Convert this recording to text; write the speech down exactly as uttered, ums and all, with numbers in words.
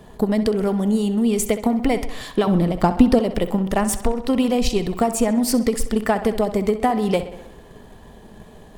Documentul României nu este complet. La unele capitole, precum transporturile și educația, nu sunt explicate toate detaliile.